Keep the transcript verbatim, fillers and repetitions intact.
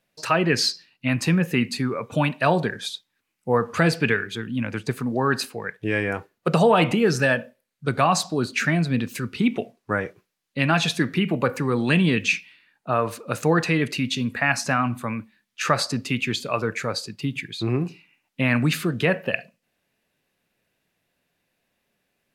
Titus and Timothy to appoint elders or presbyters, or, you know, there's different words for it. Yeah, yeah. But the whole idea is that the gospel is transmitted through people. Right. And not just through people, but through a lineage of authoritative teaching passed down from trusted teachers to other trusted teachers. Mm-hmm. And we forget that.